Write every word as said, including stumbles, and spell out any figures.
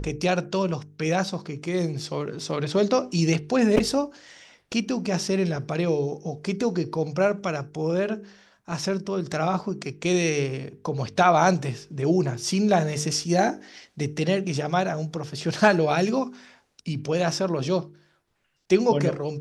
casquetear todos los pedazos que queden sobre, sobresueltos, y después de eso, ¿qué tengo que hacer en la pared o, o qué tengo que comprar para poder hacer todo el trabajo y que quede como estaba antes de una, sin la necesidad de tener que llamar a un profesional o algo y poder hacerlo yo? Tengo que Bueno, romper